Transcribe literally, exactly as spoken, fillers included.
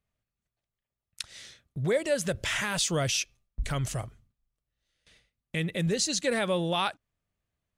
Where does the pass rush come from? And, and this is going to have a lot